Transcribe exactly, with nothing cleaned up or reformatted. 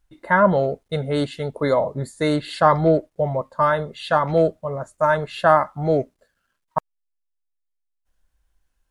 camel in Haitian Creole. You say chameau one more time, chameau one last time, chameau.